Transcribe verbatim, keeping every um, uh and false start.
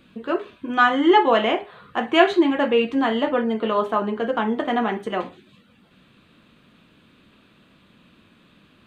നിങ്ങൾക്ക് നല്ലപോലെ അത്യാവശ്യം നിങ്ങളുടെ വെയിറ്റ് നല്ലപോലെ നിങ്ങൾക്ക് ലോസ് ആവും. നിങ്ങൾക്കത് കണ്ട് തന്നെ മനസ്സിലാവും.